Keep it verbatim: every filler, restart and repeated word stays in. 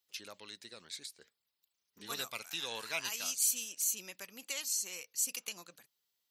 Si la política no existe. Digo, bueno, de partido orgánica. Ahí, si, si me permites, eh, sí que tengo que